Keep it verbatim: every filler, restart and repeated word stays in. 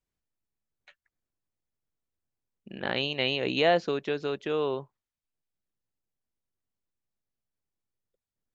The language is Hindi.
नहीं नहीं भैया, सोचो सोचो।